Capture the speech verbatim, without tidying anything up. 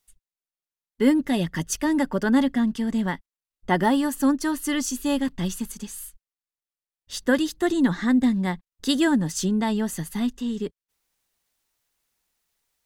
文化や価値観が異なる環境では、互いを尊重する姿勢が大切です。一人一人の判断が企業の信頼を支えている。